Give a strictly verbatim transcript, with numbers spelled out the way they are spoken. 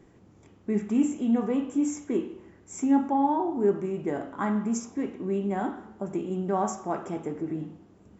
with this innovative split Singapore will be the undisputed winner of the indoor sport category